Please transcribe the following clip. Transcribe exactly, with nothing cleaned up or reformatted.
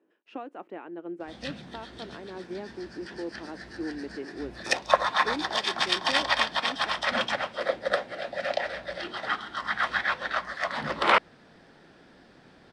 Scholz auf der anderen Seite sprach von einer sehr guten Kooperation mit den U S A. Und er betonte, dass